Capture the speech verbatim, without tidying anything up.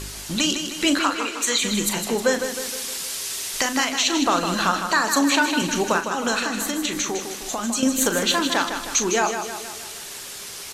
力并考虑咨询理财顾问。丹麦圣保银行大宗商品主管奥勒汉森指出，黄金此轮上涨主要